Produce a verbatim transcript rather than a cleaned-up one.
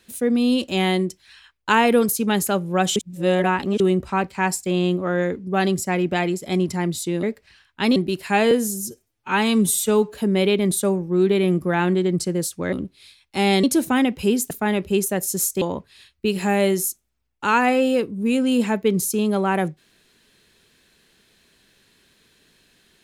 for me. And I don't see myself rushing doing podcasting or running Sadie Baddies anytime soon. I need, because I am so committed and so rooted and grounded into this work. And I need to find a pace, to find a pace that's sustainable, because I really have been seeing a lot of